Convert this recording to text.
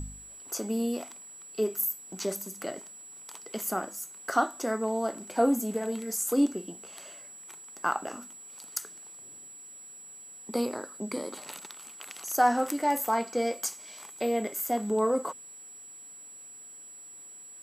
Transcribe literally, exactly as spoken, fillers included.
to me, it's just as good. It's not as comfortable and cozy, but I mean, you're sleeping. I don't know. They are good. So I hope you guys liked it, and send more recordings.